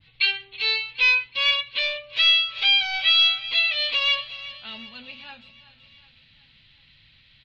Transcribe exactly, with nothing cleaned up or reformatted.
Um, when we have